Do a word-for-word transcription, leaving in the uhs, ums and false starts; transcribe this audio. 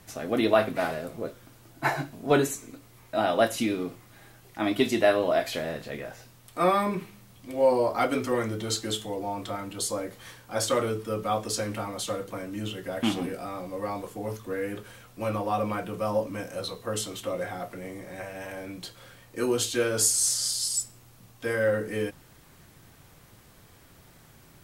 It's like, what do you like about it? What what is uh, lets you? I mean, gives you that little extra edge, I guess. Um. Well, I've been throwing the discus for a long time. Just like I started the, about the same time I started playing music. Actually, mm-hmm. um, around the fourth grade, when a lot of my development as a person started happening, and it was just there is.